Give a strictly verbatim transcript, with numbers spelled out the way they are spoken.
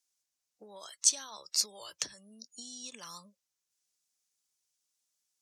我叫佐藤一郎。